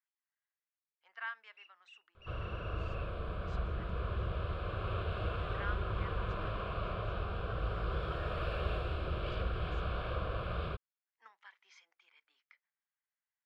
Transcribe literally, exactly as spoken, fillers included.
Entrambi avevano subito entrambi erano stati non farti sentire Dick.